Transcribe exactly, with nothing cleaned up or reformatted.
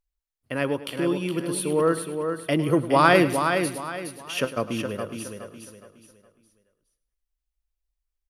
And I will kill you with the sword, and your wives shall be widows.